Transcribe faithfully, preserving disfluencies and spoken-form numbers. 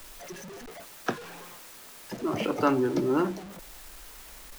Aşağıdan diyorum ya.